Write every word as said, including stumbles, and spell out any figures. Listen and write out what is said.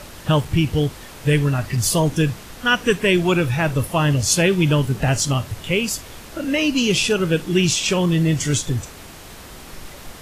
health people. They were not consulted. Not that they would have had the final say. We know that that's not the case. But maybe you should have at least shown an interest in